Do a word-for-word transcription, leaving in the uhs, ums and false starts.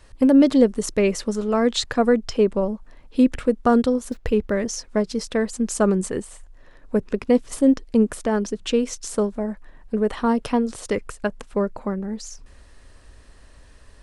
In the middle of the space was a large covered table, heaped with bundles of papers, registers and summonses, with magnificent inkstands of chased silver, and with high candlesticks at the four corners.